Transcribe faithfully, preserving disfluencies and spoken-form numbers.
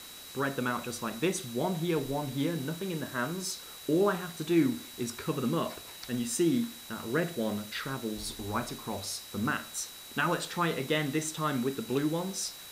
spread them out just like this. One here, one here, nothing in the hands. All I have to do is cover them up, and you see that red one travels right across the mat. Now let's try it again, this time with the blue ones.